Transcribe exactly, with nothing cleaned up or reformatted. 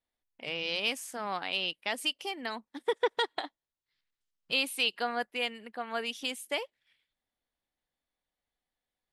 Eso, eh, casi que no. Y sí, como tien- como dijiste,